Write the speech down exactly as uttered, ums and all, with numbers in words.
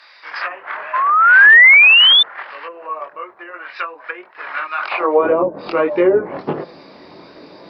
A little uh, boat there that sells bait and I'm not sure what else right there.